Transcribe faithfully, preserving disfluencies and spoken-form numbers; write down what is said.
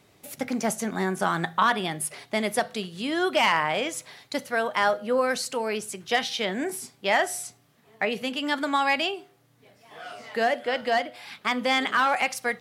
If the contestant lands on audience, then it's up to you guys to throw out your story suggestions. Yes? Are you thinking of them already? Yes. Good, good, good. And then our expert